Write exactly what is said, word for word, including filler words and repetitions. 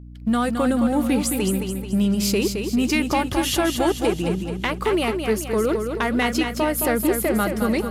নয় কোনো মুভির সিন নিমিষেই নিজের কণ্ঠস্বর বদলে দিন। এখনই এক প্রেস করুন আর ম্যাজিক ভয়েস সার্ভিসের মাধ্যমে